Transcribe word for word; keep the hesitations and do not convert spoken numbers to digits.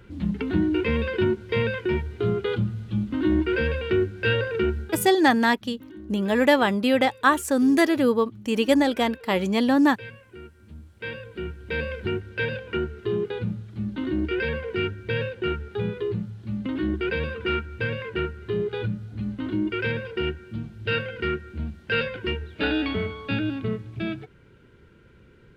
നന്നാക്കി നിങ്ങളുടെ വണ്ടിയുടെ ആ സുന്ദര രൂപം തിരികെ നൽകാൻ കഴിഞ്ഞല്ലോന്നാ.